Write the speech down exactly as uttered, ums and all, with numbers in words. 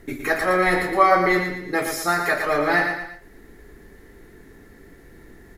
et quatre-vingt-trois mille neuf cent quatre-vingts